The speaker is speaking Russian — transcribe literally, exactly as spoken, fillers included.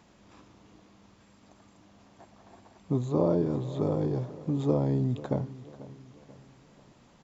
зая зая заинька